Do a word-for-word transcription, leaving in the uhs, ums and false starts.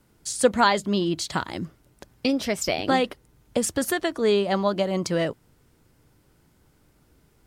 surprised me each time. Interesting. Like, specifically, and we'll get into it,